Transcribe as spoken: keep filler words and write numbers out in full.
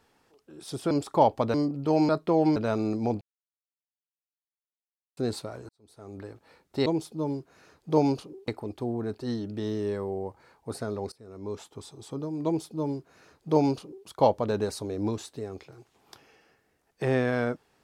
Så som skapade de, att de den modellen i Sverige som sen blev de, de, de kontoret I B och, och sen långt senare Must och så, så de, de, de, de skapade det som är Must egentligen. Eh,